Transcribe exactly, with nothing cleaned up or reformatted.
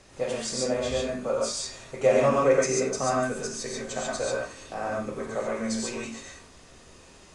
getting simulation, but again, not a great deal of time for this particular chapter um, that we're covering this week.